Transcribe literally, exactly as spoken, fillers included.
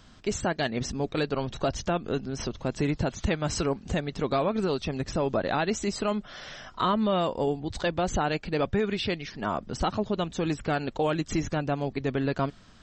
კი საგანებს მოკლედ რომ ვთქვათ და ასე ვთქვათ ძირითად თემას რომ თემით რო გავაგრძელოთ შემდეგ საუბარი არის ის რომ ამ უწყებას არ ექნება ბევრი შენიშვნა სახალხო დამცველისგან კოალიციისგან დამოუკიდებელი და